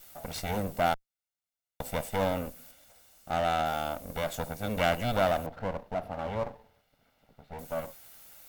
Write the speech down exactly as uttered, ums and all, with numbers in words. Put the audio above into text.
presidenta asociación a la, de Asociación de Ayuda a la Mujer Plaza Mayor, presidenta